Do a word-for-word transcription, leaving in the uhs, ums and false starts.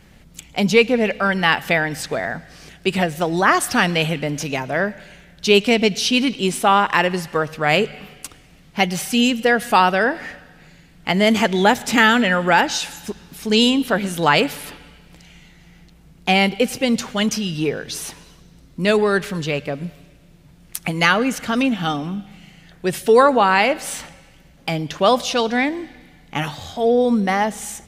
And Jacob had earned that fair and square, because the last time they had been together, Jacob had cheated Esau out of his birthright, had deceived their father, and then had left town in a rush, f- fleeing for his life. And it's been twenty years. No word from Jacob. And now he's coming home with four wives and twelve children and a whole mess